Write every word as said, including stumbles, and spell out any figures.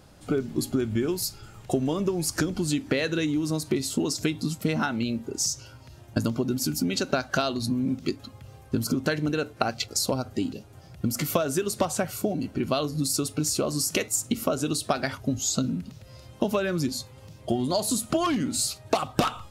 os plebeus comandam os campos de pedra e usam as pessoas feitas ferramentas. Mas não podemos simplesmente atacá-los no ímpeto. Temos que lutar de maneira tática, sorrateira. Temos que fazê-los passar fome, privá-los dos seus preciosos cats e fazê-los pagar com sangue. Como faremos isso? Com os nossos punhos! Pá, pá!